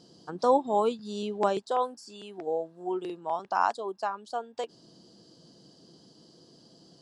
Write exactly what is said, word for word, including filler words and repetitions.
人都可以為裝置和互聯網打造嶄新的